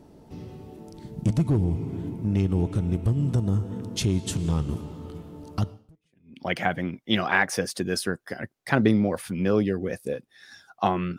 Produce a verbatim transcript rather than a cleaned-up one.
ఇదిగో నేను ఒక నిబంధన చేయుచున్నాను. Like having, you know, access to this, or kind of being more familiar with it. Um,